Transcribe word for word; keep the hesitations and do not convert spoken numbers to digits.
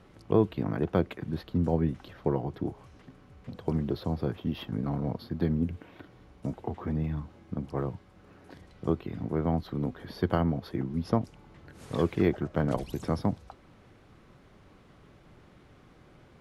Ok, on a les packs de skins Barbie qui font leur retour. trois mille deux cents ça affiche, mais normalement c'est deux mille. Donc on connaît, hein. Donc voilà. Ok, on va voir en dessous. Donc séparément c'est huit cents. Ok, avec le planeur au prix de cinq cents.